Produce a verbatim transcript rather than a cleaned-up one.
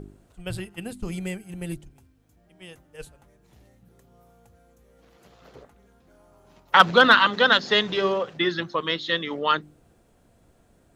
message. It needs to email email it to me. Immediately. That's I'm gonna I'm gonna send you this information you want